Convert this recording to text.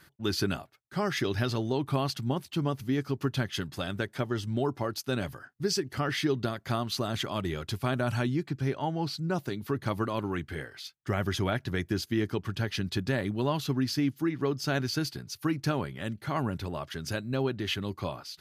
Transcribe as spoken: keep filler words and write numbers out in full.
Listen up. CarShield has a low-cost month-to-month vehicle protection plan that covers more parts than ever. Visit carshield.com slash audio to find out how you could pay almost nothing for covered auto repairs. Drivers who activate this vehicle protection today will also receive free roadside assistance, free towing, and car rental options at no additional cost.